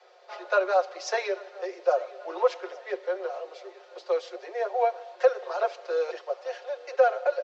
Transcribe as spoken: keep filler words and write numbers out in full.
في إطار بقى في سير الإدارة، والمشكل الكبير كان على مستوى السودانية هو قلة معرفة الانتخابات داخل الإدارة.